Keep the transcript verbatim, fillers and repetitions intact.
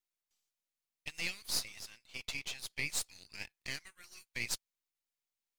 In the off-season, he teaches baseball at Amarillo Baseball.